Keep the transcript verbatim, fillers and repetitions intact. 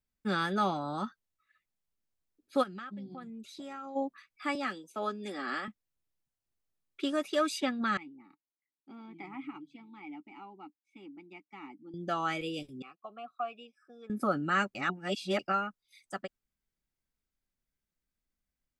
เหนือเหรอส่วนมากอืเป็นคนมเที่ยวถ้าอย่างโซนเหนือพี่ก็เที่ยวเชียงใหม่อ่ะเอออืแต่ถ้าถามเชียงใหม่แล้วไปเอาแบบเสพบรรยากาศบนดอยอะไรอย่างเงี้ยก็ไม่ค่อยได้ขึ้นส่วนมากไปเอาไอ้เชียก็จะไป